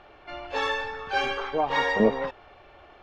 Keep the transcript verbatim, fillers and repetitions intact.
Cross.